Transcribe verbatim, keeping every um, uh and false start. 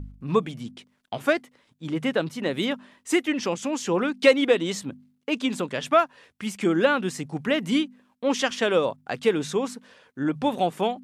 Moby Dick. En fait, il était un petit navire, c'est une chanson sur le cannibalisme. Et qui ne s'en cache pas, puisque l'un de ses couplets dit « On cherche alors à quelle sauce le pauvre enfant